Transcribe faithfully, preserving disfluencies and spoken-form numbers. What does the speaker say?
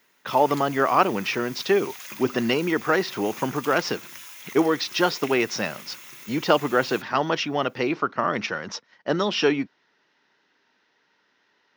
Call them on your auto insurance too, with the Name Your Price tool from Progressive. It works just the way it sounds. You tell Progressive how much you want to pay for car insurance, and they'll show you